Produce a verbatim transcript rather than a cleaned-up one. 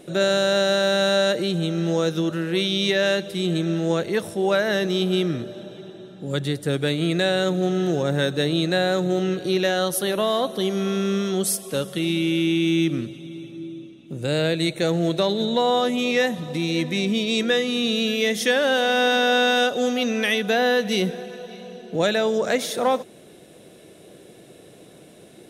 آبائهم وذرياتهم وإخوانهم واجتبيناهم وهديناهم إلى صراط مستقيم ذلك هدى الله يهدي به من يشاء من عباده ولو أشركوا